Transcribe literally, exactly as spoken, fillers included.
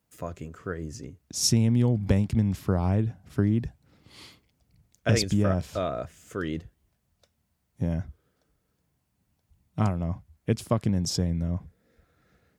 fucking crazy. Samuel Bankman Fried, Freed. I think S B F. It's fr- uh, Freed. Yeah. I don't know. It's fucking insane though.